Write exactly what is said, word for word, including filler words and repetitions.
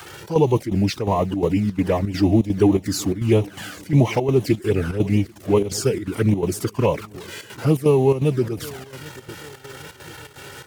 طالبت المجتمع الدولي بدعم جهود الدولة السورية في محاولة الإرهاب وإرساء الأمن والاستقرار. هذا ونددت